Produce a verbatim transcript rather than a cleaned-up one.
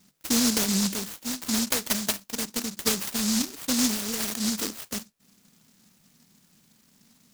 Tienilo in testa, non puoi combattere per i tuoi sogni se non hai le armi giuste.